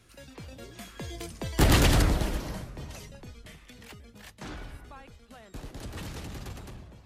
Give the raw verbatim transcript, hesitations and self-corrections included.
Spike planted.